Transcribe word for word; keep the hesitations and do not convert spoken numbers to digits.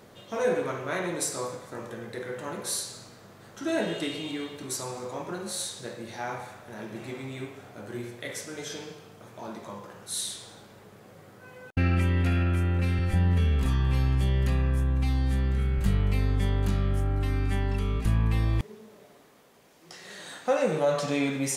Hello everyone, my name is Taufik from Tech Electronics. Today I will be taking you through some of the components that we have, and I will be giving you a brief explanation of all the components. Hello everyone, today we will be